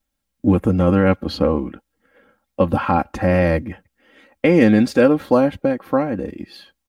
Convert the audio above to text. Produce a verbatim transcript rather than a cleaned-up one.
with another episode of the Hot Tag. And instead of Flashback Fridays,